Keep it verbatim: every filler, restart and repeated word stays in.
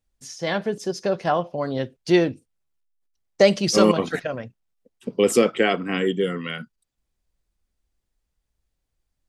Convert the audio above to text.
San Francisco, California. Dude, thank you so oh, much for coming. What's up, Calvin? How you doing, man?